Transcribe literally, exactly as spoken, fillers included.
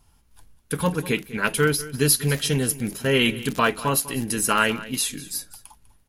To complicate matters, this connection has been plagued by cost and design issues.